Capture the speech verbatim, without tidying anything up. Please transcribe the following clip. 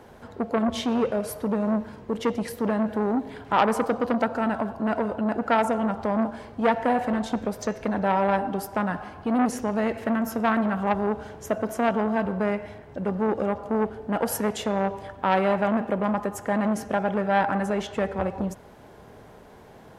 ukončí studium určitých studentů a aby se to potom také neukázalo na tom, jaké finanční prostředky nadále dostane. Jinými slovy, financování na hlavu se po celé dlouhé doby, dobu roku neosvědčilo a je velmi problematické, není spravedlivé a nezajišťuje kvalitní